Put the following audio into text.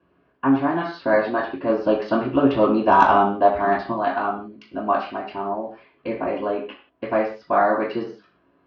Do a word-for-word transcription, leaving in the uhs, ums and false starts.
I'm trying not to swear as much because like some people have told me that um their parents won't let um them watch my channel if I like if I swear, which is